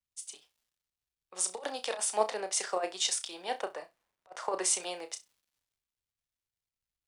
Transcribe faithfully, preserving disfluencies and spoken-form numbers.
В сборнике рассмотрены психологические методы, подходы семейной психологии.